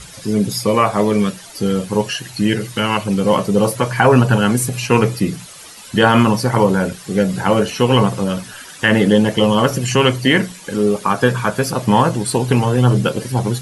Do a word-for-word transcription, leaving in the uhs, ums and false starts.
التزم بالصلاة، حاول ما تخرجش كتير، فاهم؟ عشان ده وقت دراستك. حاول ما تنغمسش في الشغل كتير، دي أهم نصيحة بقولها لك بجد. حاول الشغل ما ت- يعني لأنك لو انغمست في الشغل كتير ال- هت- هتسقط مواد، وسقوط المواد هنا بت- بتدفع فلوس